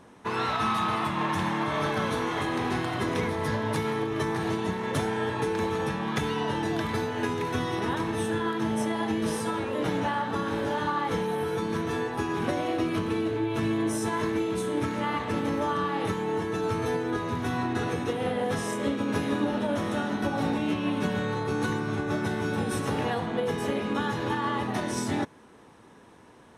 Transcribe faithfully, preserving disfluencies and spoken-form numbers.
Take my life.